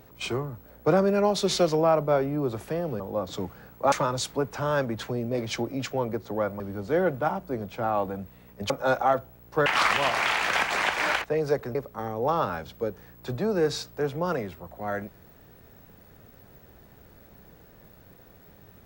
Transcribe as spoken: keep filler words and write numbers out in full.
Sure. But, I mean, it also says a lot about you as a family. So I'm trying to split time between making sure each one gets the right money because they're adopting a child and, and uh, our prayer, well, things that can give our lives. But to do this, there's money is required.